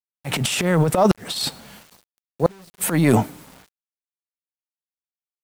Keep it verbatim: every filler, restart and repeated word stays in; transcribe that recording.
I could share with others. What is it for you?